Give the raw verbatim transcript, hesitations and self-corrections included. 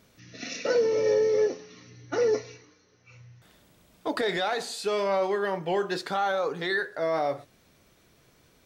Okay guys, so uh, we're gonna board this coyote here. Uh,